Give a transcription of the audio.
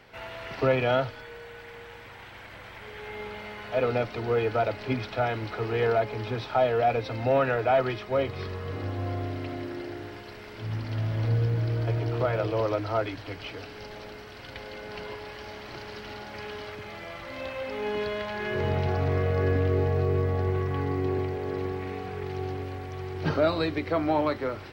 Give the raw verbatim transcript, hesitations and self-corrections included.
Great, huh? I don't have to worry about a peacetime career. I can just hire out as a mourner at Irish wakes. I can cry in a Laurel and Hardy picture. Well, they become more like a